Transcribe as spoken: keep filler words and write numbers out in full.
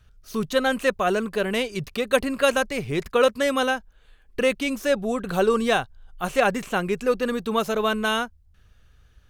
सूचनांचे पालन करणे इतके कठीण का जाते हेच कळत नाही मला. ट्रेकिंगचे बूट घालून या असे आधीच सांगितले होते ना मी तुम्हां सर्वांना.